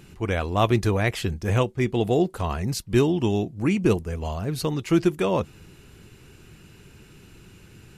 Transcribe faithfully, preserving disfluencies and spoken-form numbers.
put our love into action to help people of all kinds build or rebuild their lives on the truth of God.